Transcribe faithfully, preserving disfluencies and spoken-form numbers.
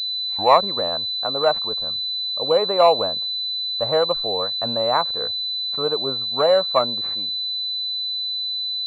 Schwarty ran, and the rest with him. Away they all went, the hare before, and they after, so that it was rare fun to see.